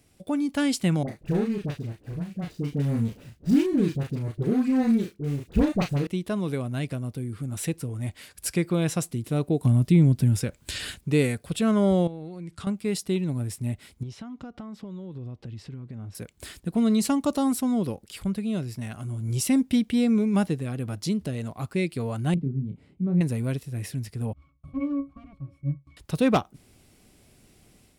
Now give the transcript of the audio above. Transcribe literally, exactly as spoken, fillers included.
ここに対しても恐竜たちが巨大化していたように、人類たちも同様に、えー、強化されていたのではないかなというふうな説をね、付け加えさせていただこうかなというふうに思っております。で、こちらの関係しているのがですね、二酸化炭素濃度だったりするわけなんです。で、この二酸化炭素濃度、基本的にはですね、あの にせんピーピーエム までであれば人体への悪影響はないというふうに今現在言われてたりするんですけど、例えば